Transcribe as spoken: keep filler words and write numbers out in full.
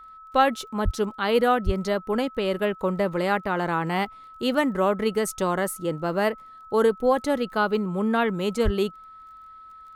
பட்ஜ் மற்றும் ஐ-ராட் என்ற புனைப்பெயர்கள் கொண்ட விளையாட்டாளரான இவன் ராட்ரிகஸ்-டாரஸ் என்பவர் ஒரு புவர்ட்டோ ரிக்காவின் முன்னாள் மேஜர் லீக்.